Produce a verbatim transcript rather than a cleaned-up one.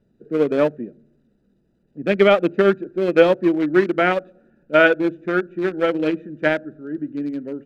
Philadelphia. You think about the church at Philadelphia, we read about uh, this church here in Revelation chapter three, beginning in verse